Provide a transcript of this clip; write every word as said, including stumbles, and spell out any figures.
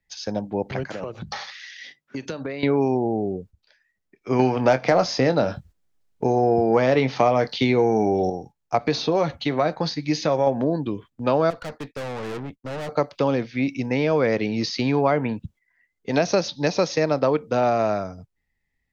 Essa cena é boa pra Muito caramba. Foda. E também o, o... Naquela cena, o Eren fala que o... a pessoa que vai conseguir salvar o mundo não é o Capitão não é o Capitão Levi e nem é o Eren, e sim o Armin. E nessa, nessa cena da, da,